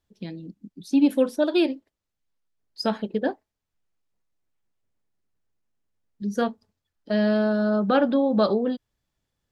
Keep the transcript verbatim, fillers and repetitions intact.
يعني سيبي فرصة لغيرك، صح كده؟ بالظبط. آه برضو بقول